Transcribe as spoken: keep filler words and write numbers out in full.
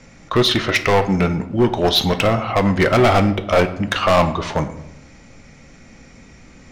kürzlich verstorbenen Urgroßmutter haben wir allerhand alten Kram gefunden.